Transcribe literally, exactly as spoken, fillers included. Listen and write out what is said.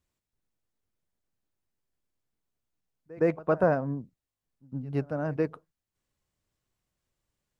देख पता है, हम जितना देख,